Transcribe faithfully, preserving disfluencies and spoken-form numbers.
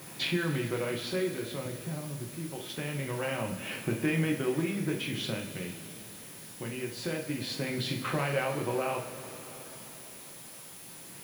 Hear me, but I say this on account of the people standing around, that they may believe that you sent me. When he had said these things, he cried out with a loud